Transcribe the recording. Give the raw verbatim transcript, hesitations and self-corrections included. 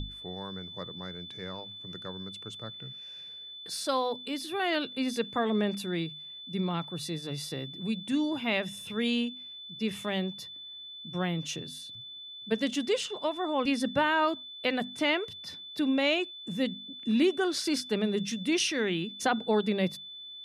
reform and what it might entail from the government's perspective? So Israel is a parliamentary democracy, as I said. We do have three different branches. But the judicial overhaul is about an attempt to make the legal system and the judiciary subordinate